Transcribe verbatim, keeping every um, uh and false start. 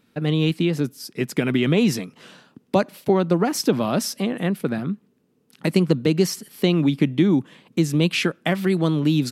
many atheists, it's it's going to be amazing. But for the rest of us, and, and for them, I think the biggest thing we could do is make sure everyone leaves